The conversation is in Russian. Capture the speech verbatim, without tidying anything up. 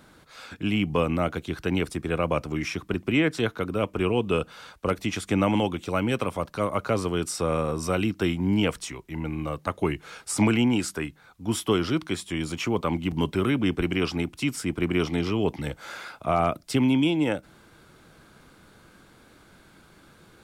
либо на каких-то нефтеперерабатывающих предприятиях, когда природа практически на много километров отка- оказывается залитой нефтью, именно такой смоленистой, густой жидкостью, из-за чего там гибнут и рыбы, и прибрежные птицы, и прибрежные животные. А, тем не менее...